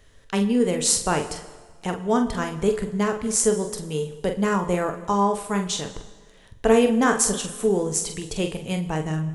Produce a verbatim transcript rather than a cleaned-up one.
I knew their spite. At one time they could not be civil to me, but now they are all friendship. But I am not such a fool as to be taken in by them.